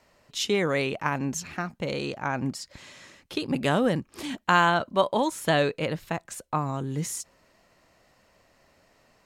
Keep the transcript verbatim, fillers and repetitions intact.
cheery and happy and keep me going. Uh, but also it affects our list.